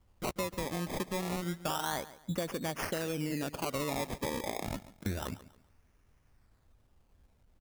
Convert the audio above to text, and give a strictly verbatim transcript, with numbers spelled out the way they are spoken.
there's your Instagram, but doesn't necessarily mean they're tautological. Yeah.